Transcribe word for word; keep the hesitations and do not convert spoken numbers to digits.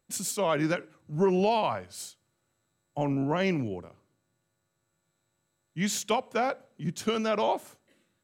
society that relies on rainwater. You stop that, you turn that off,